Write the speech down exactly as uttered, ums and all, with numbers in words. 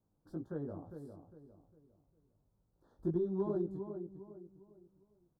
some trade-offs. To being willing to